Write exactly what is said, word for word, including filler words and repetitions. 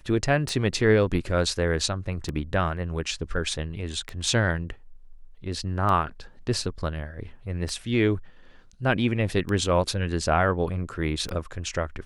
To attend to material because there is something to be done in which the person is concerned is not disciplinary. In this view, not even if it results in a desirable increase of constructive